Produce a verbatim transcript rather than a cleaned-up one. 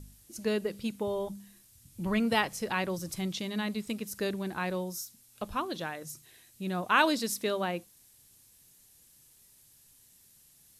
it's good that people bring that to Idol's attention. And I do think it's good when idols apologize. You know, I always just feel like